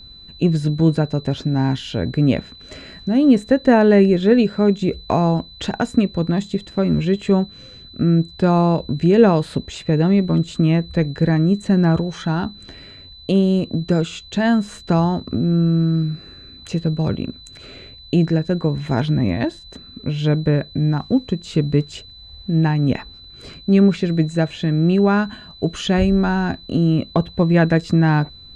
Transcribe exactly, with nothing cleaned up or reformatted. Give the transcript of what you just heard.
i wzbudza to też nasz gniew. No i niestety, ale jeżeli chodzi o czas niepłodności w Twoim życiu, to wiele osób, świadomie bądź nie, te granice narusza i dość często mm, Cię to boli. I dlatego ważne jest, żeby nauczyć się być na nie. Nie musisz być zawsze miła, uprzejma i odpowiadać na